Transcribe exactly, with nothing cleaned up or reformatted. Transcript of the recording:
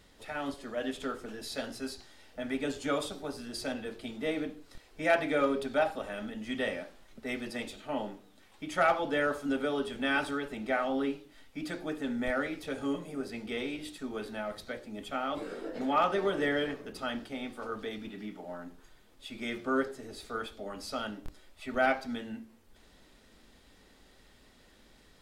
towns to register for this census, and because Joseph was a descendant of King David, he had to go to Bethlehem in Judea, David's ancient home. He traveled there from the village of Nazareth in Galilee. He took with him Mary, to whom he was engaged, who was now expecting a child. And while they were there, the time came for her baby to be born. She gave birth to his firstborn son. She wrapped him in